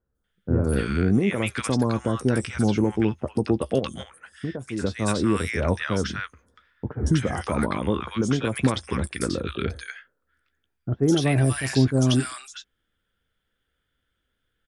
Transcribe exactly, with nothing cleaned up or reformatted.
Öö, niin minkälaista samaa tämä kierrätysmuovi lopulta, lopulta on? Mitä siitä saa irti ja onko se, onko se hyvää kamaa? Minkälaiset markkinat sille löytyy? No siinä vaiheessa, kun se on